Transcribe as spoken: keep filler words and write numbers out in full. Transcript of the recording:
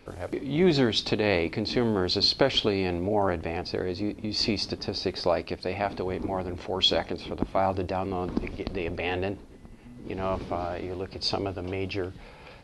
Users today, consumers, especially in more advanced areas, you, you see statistics like if they have to wait more than four seconds for the file to download, they, get, they abandon. You know, if uh, you look at some of the major